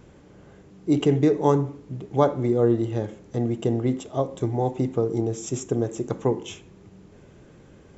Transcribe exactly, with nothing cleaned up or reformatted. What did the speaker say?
it can build on what we already have and we can reach out to more people in a systematic approach